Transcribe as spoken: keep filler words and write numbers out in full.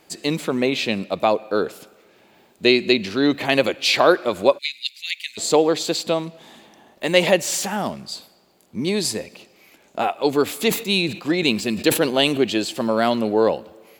information about Earth. They, they drew kind of a chart of what we look like in the solar system, and they had sounds, music, uh, over fifty greetings in different languages from around the world.